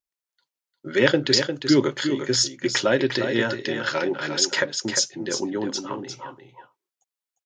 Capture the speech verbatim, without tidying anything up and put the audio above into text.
Während des Bürgerkrieges bekleidete er den Rang eines Captains in der Unionsarmee.